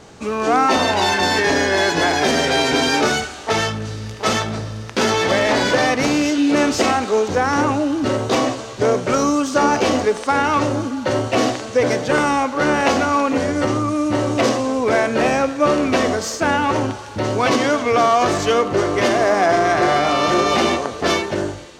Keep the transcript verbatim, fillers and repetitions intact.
Found they can jump right on you and never make a sound when you've lost your good gal.